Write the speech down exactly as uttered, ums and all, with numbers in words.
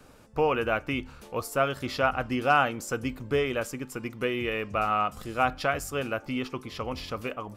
פה לדעתי עושה רכישה אדירה עם סדיק ביי, להשיג את סדיק ביי בבחירה ה-תשע עשרה, לדעתי יש לו כישרון ששווה הרבה